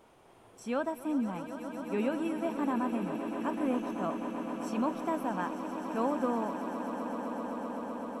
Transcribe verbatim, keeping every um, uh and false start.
千代田線内代々木上原までの各駅と下北沢、経堂